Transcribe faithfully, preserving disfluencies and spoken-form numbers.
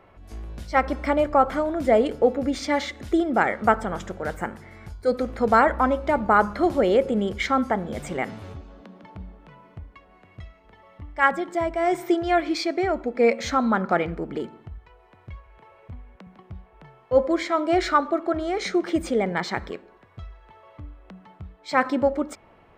শাকিব খানের কথা অনুযায়ী অপু বিশ্বাস তিনবার বাচ্চা নষ্ট করেছেন। চতুর্থবার অনেকটা বাধ্য হয়ে তিনি সন্তান নিয়েছিলেন। কাজের জায়গায় সিনিয়র হিসেবে অপুকে সম্মান করেন বুবলি। অপুর সঙ্গে সম্পর্ক নিয়ে সুখী ছিলেন না শাকিব। শাকিব অপুর